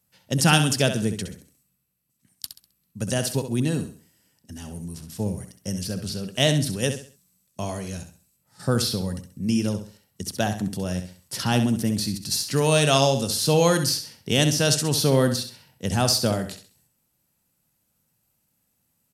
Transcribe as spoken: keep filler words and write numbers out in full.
And Tywin's got the victory. But that's what we knew. And now we're moving forward. And this episode ends with Arya, her sword, Needle. It's back in play. Tywin thinks he's destroyed all the swords, the ancestral swords at House Stark.